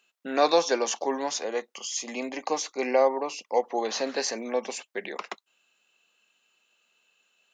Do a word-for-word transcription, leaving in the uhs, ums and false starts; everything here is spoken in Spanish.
Nodos de los culmos erectos, cilíndricos, glabros o pubescentes en el nodo superior.